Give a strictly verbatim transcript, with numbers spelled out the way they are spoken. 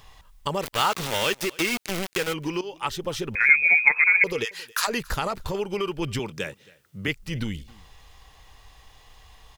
আমার রাগ হয় যে এই টিভি চ্যানেলগুলো আশেপাশের বদলে খালি খারাপ খবরগুলোর উপর জোর দেয়। ব্যক্তি দুই।